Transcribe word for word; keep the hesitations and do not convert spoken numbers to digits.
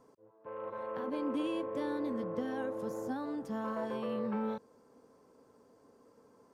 I've been deep down in the dirt for some time.